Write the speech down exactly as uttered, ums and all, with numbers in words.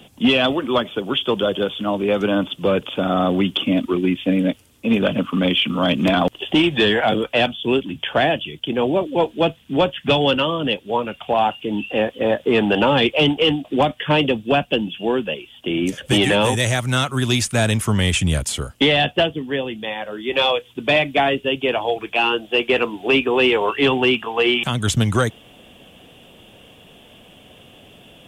Yeah, we're, like I said, we're still digesting all the evidence, but uh, we can't release anything, any of that information right now. Steve, they're uh, absolutely tragic. You know, what what what what's going on at one o'clock in uh, in the night, and, and what kind of weapons were they, Steve? They you do, know, they have not released that information yet, sir. Yeah, it doesn't really matter. You know, it's the bad guys. They get a hold of guns. They get them legally or illegally. Congressman Greg.